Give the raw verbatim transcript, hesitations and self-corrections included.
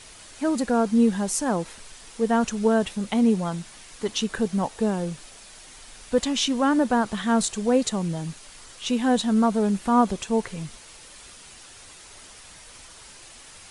Hildegard knew herself, without a word from anyone, that she could not go. But as she ran about the house to wait on them, she heard her mother and father talking.